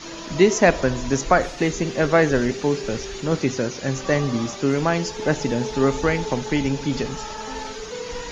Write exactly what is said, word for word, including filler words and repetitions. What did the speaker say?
This happens despite placing advisory posters, notices and standees to remind residents to refrain from feeding pigeons.